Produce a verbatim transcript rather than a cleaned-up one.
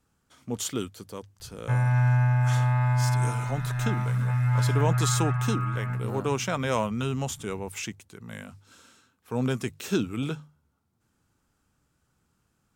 mot slutet att eh, jag har inte kul längre. Alltså det var inte så kul längre. Och då känner jag, nu måste jag vara försiktig med. För om det inte är kul,